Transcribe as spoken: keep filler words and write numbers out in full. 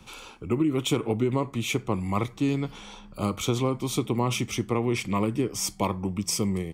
Dobrý večer oběma, píše pan Martin. Přes léto se Tomáši připravuješ na ledě s Pardubicemi.